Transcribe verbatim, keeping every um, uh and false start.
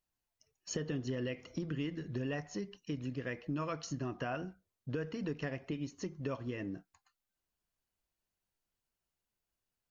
C'est un dialecte hybride de l'attique et du grec nord-occidental, doté de caractéristiques doriennes.